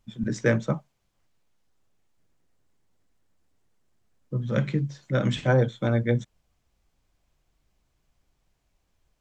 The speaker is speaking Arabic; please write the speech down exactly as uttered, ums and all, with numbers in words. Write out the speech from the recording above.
في الإسلام صح؟ طب متأكد؟ لا مش عارف أنا جات.